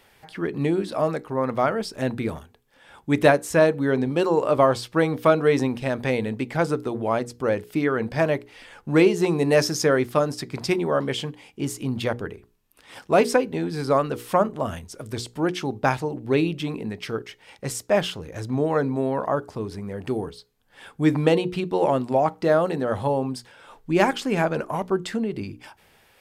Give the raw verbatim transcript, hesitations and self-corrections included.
accurate news on the coronavirus and beyond. With that said, we are in the middle of our spring fundraising campaign, and because of the widespread fear and panic, raising the necessary funds to continue our mission is in jeopardy. LifeSite News is on the front lines of the spiritual battle raging in the church, especially as more and more are closing their doors. With many people on lockdown in their homes, we actually have an opportunity